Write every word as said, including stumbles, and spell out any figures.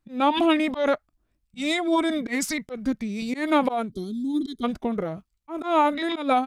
ನಮ್ ಹಣಿ ಬರ ಈ ಊರಿನ ದೇಸಿ ಪದ್ಧತಿ ಏನವ ಅಂತ ನೋಡ್ಬೇಕು ಅಂದ್ಕೊಂಡ್ರ ಅದ ಆಗ್ಲಿಲ್ಲಲ್ಲ.